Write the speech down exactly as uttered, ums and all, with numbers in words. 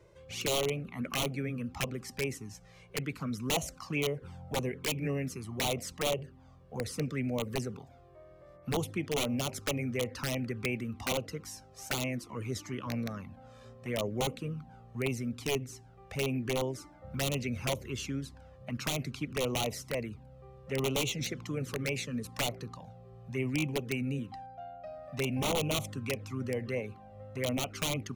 sharing, and arguing in public spaces, it becomes less clear whether ignorance is widespread or simply more visible. Most people are not spending their time debating politics, science, or history online. They are working, raising kids, paying bills, managing health issues, and trying to keep their lives steady. Their relationship to information is practical. They read what they need. They know enough to get through their day. They are not trying to